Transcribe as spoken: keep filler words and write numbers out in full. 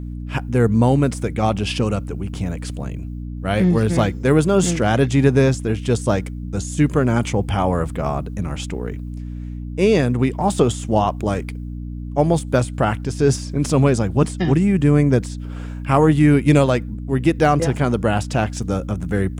there are moments that God just showed up that we can't explain, right? Mm-hmm. Where it's like, there was no mm-hmm. strategy to this. There's just like the supernatural power of God in our story. And we also swap like almost best practices in some ways. Like, what's, what are you doing? That's, how are you, you know, like we get down yeah. to kind of the brass tacks of the, of the very